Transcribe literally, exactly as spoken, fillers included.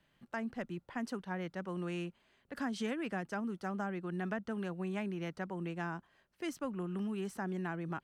တိုင်းဖက်ပြီးဖမ်းချုပ်ထားတဲ့ဓာတ်ပုံတွေတခါရဲတွေကចောင်းသူចောင်းသားတွေကိုနံပါတ်တုံးနဲ့ဝင်ရိုက်နေတဲ့ဓာတ်ပုံတွေက Facebook လိုလူမှုရေးစာမျက်နှာတွေမှာ